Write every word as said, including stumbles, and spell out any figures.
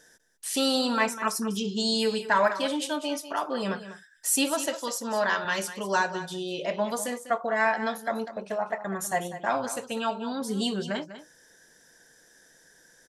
Sim, mais próximo de rio e tal. Aqui a gente não tem esse problema. Se você fosse morar mais pro lado de... É bom você procurar não ficar muito com aquele lá pra Camaçari e tal. Você tem alguns rios, né?